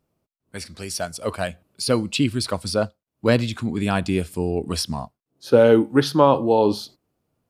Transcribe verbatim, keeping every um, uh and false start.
Makes complete sense. Okay. So Chief Risk Officer, where did you come up with the idea for Risk Smart? So Risk Smart was